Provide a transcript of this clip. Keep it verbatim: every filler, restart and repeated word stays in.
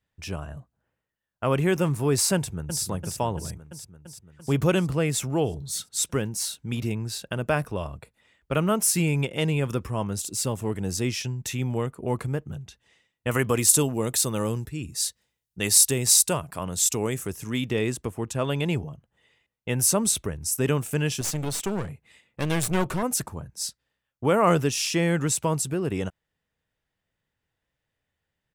agile. I would hear them voice sentiments like the following. We put in place roles, sprints, meetings, and a backlog, but I'm not seeing any of the promised self-organization, teamwork, or commitment. Everybody still works on their own piece. They stay stuck on a story for three days before telling anyone. In some sprints, they don't finish a single story, and there's no consequence. Where are the shared responsibility and